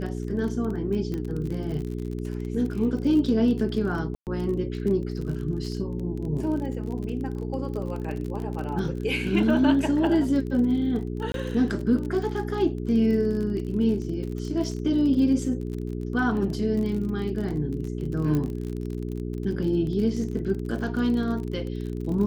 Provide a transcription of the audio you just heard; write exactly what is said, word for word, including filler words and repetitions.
が少なそうなイメージなので、なんか本当天気がいい時は公園でピクニックとか楽しそう。そうなんですよ。もうみんなここぞとばかりわらわら歩いてそうですよね。なんか物価が高いっていうイメージ、私が知ってるイギリスはもうじゅうねんまえぐらいなんですけど、うん、なんかイギリスって物価高いなって思っ